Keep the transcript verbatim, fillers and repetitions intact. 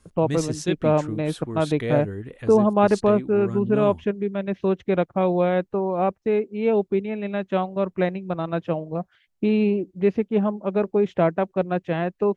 Top MNC का Mississippi हमने troops were सपना देखा है। scattered तो as if the हमारे पास state were दूसरा unknown. ऑप्शन भी मैंने सोच के रखा हुआ है, तो आपसे ये ओपिनियन लेना चाहूंगा और प्लानिंग बनाना चाहूंगा कि जैसे कि हम अगर कोई स्टार्टअप करना चाहें तो